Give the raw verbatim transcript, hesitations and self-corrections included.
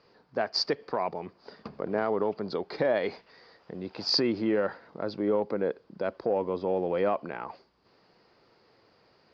that stick problem. But now it opens okay. And you can see here, as we open it, that paw goes all the way up now.